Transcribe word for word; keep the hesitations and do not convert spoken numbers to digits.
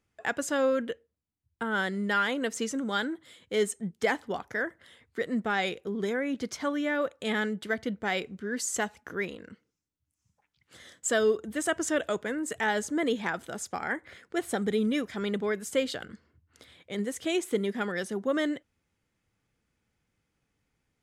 Episode uh, nine of season one is Deathwalker, written by Larry DiTillio and directed by Bruce Seth Green. So this episode opens, as many have thus far, with somebody new coming aboard the station. In this case, the newcomer is a woman.